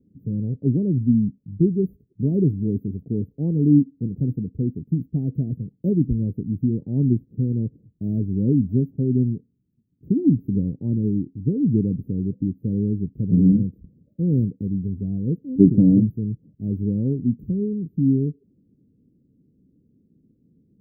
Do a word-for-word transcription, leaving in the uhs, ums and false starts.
channel, one of the biggest, brightest voices, of course, on Elite when it comes to the Play for Keeps podcast and everything else that you hear on this channel as well. You just heard him two weeks ago on a very good episode with the Accelerators with Kevin mm-hmm. Lance and Eddie Gonzalez and as well. We came here